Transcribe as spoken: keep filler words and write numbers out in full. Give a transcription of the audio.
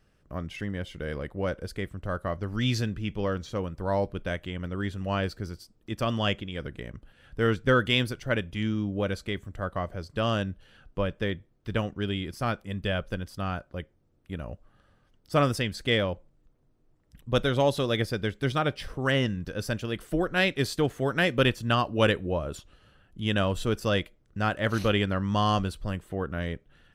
on stream yesterday, like what Escape from Tarkov, the reason people are so enthralled with that game, and the reason why is because it's it's unlike any other game. There's there are games that try to do what Escape from Tarkov has done, but they they don't really. It's not in depth, and it's not like, you know, it's not on the same scale. But there's also, like I said, there's there's not a trend essentially. Like Fortnite is still Fortnite, but it's not what it was, you know. So it's like not everybody and their mom is playing Fortnite.